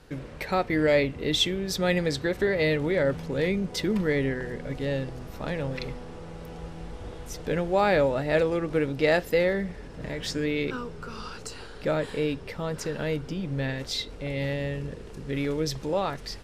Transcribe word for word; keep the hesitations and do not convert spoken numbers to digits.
Copyright issues. My name is Grifter and we are playing Tomb Raider again, finally. It's been a while. I had a little bit of a gap there. I actually oh, God. got a content I D match and the video was blocked.